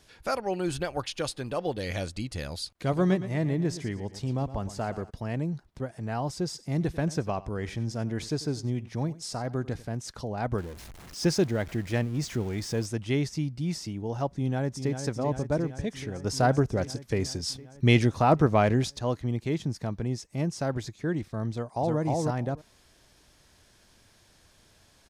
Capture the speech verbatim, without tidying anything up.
Federal News Network's Justin Doubleday has details. Government and industry will team up on cyber planning, threat analysis, and defensive operations under CISA's new Joint Cyber Defense Collaborative. CISA Director Jen Easterly says the J C D C will help the United States develop a better picture of the cyber threats it faces. Major cloud providers, telecommunications companies, and cybersecurity firms are already signed up.